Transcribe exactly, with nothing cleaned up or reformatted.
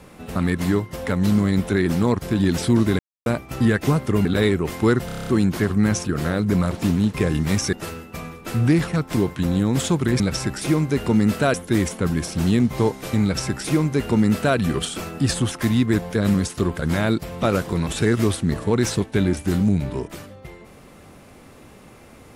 A medio camino entre el norte y el sur de la isla, y a cuatro del Aeropuerto Internacional de Martinica y Mese. Deja tu opinión sobre la sección de comentarios de este establecimiento, en la sección de comentarios, y suscríbete a nuestro canal, para conocer los mejores hoteles del mundo.